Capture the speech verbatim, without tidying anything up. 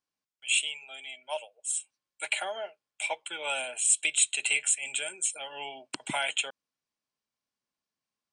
machine learning models. The current popular speech-to-text engines are all proprietary.